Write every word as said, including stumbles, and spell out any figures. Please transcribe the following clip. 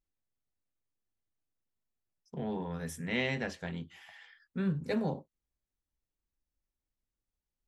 そうですね。確かに。うん。でも、